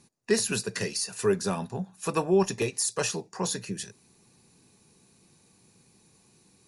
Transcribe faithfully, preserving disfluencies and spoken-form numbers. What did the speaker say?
This was the case, for example, for the Watergate special prosecutor.